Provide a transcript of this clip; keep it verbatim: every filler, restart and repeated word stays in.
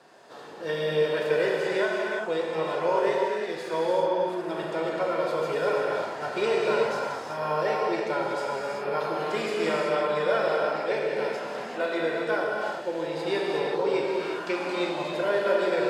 eh, referencia pues, a valores que son fundamentales para la sociedad, abiertas, a equitas, a la justicia, a la variedad, a la libertad, la libertad, como diciendo, oye, que quien nos trae la libertad